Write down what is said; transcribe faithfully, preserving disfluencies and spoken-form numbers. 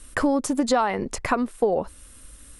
called to the giant to come forth.